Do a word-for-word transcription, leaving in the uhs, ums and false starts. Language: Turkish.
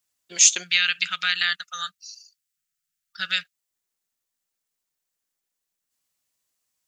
görmüştüm bir ara bir haberlerde falan. Tabii.